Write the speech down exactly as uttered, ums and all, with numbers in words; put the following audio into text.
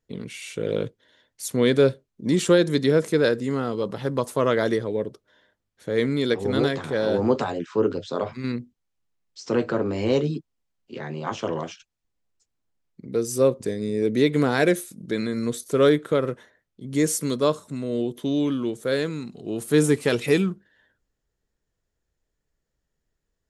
مش اسمه ايه ده، ليه شوية فيديوهات كده قديمة ب- بحب اتفرج عليها برضه، فاهمني؟ هو لكن انا ك متعة هو متعة للفرجة بصراحة. مم. سترايكر مهاري، يعني عشرة على عشرة. بالظبط، يعني بيجمع، عارف، بين انه سترايكر جسم ضخم وطول وفاهم وفيزيكال حلو،